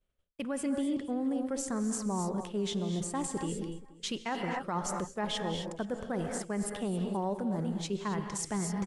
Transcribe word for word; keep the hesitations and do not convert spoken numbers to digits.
It was indeed only for some small occasional necessity she ever crossed the threshold of the place whence came all the money she had to spend.